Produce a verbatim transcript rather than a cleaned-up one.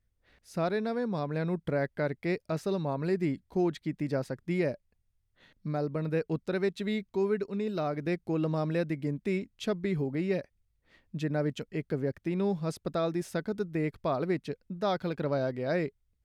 ਸਾਰੇ ਨਵੇਂ ਮਾਮਲਿਆਂ ਨੂੰ ਟਰੈਕ ਕਰਕੇ ਅਸਲ ਮਾਮਲੇ ਦੀ ਖੋਜ ਕੀਤੀ ਜਾ ਸਕਦੀ ਹੈ। ਮੈਲਬਰਨ ਦੇ ਉੱਤਰ ਵਿੱਚ ਵੀ ਕੋਵਿਡ ਉੱਨੀ ਲਾਗ ਦੇ ਕੁੱਲ ਮਾਮਲਿਆਂ ਦੀ ਗਿਣਤੀ ਛੱਬੀ ਹੋ ਗਈ ਹੈ, ਜਿਨ੍ਹਾਂ ਵਿੱਚੋਂ ਇੱਕ ਵਿਅਕਤੀ ਨੂੰ ਹਸਪਤਾਲ ਦੀ ਸਖਤ ਦੇਖਭਾਲ ਵਿੱਚ ਦਾਖਲ ਕਰਵਾਇਆ ਗਿਆ ਹੈ।